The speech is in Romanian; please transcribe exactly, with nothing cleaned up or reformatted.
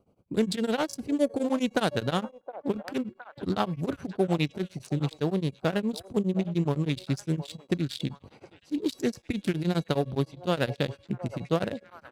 în general, să fim o comunitate, da? Oricând la vârful comunității sunt niște unii care nu spun nimic nimănui și sunt și triști și sunt niște speech-uri din astea obositoare, așa, și plictisitoare,